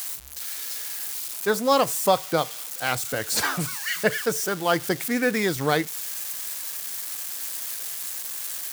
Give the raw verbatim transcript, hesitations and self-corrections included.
There's a lot of fucked up aspects of this, and like the community is right.